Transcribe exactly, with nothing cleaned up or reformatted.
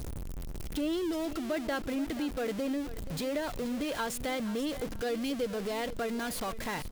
केईं लोक बड्डा प्रिंट बी पढ़दे न, जेह्ड़ा उं'दे आस्तै नेहे उपकरणें दे बगैर पढ़ना सौखा ऐ।